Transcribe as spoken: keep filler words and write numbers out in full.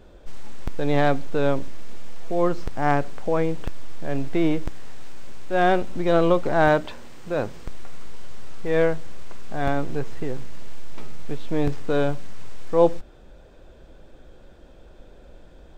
then you have the force at point and D. Then we're gonna look at this here and this here, which means the rope